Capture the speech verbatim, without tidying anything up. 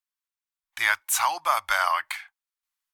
Der Zauberberg.